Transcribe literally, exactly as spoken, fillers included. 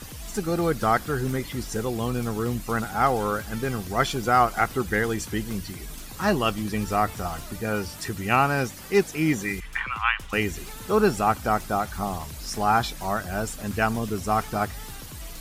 To go to a doctor who makes you sit alone in a room for an hour and then rushes out after barely speaking to you. I love using ZocDoc because, to be honest, it's easy and I'm lazy. Go to ZocDoc.com slash RS and download the ZocDoc